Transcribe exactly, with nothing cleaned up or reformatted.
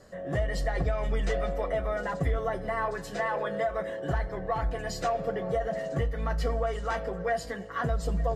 Let us die young, we living forever, and I feel like now, it's now or never. Like a rock and a stone put together, lifting my two-way like a western. I know some folks